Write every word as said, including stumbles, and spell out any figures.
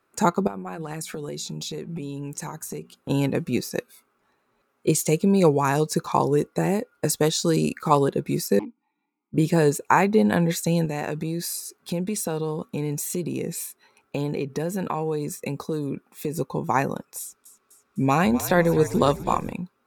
talk about my last relationship being toxic and abusive. It's taken me a while to call it that, especially call it abusive, because I didn't understand that abuse can be subtle and insidious, and it doesn't always include physical violence. Mine started with love bombing.